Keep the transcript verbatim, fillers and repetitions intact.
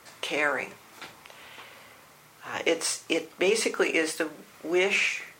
caring. Uh, it's it basically is the wish